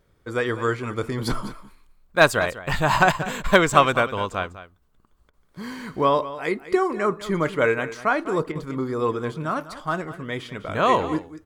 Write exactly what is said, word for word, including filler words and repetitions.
Is that your Is version that your of the theme song? That's right. That's right. I was humming that the whole time. time. Well, well, I don't, I don't know too much about it, and I tried to look into the movie a little bit. There's not a ton of information about no. it. No.